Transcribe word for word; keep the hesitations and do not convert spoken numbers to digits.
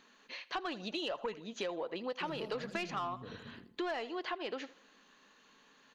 他们一定也会理解我的，因为他们也都是非常，对，因为他们也都是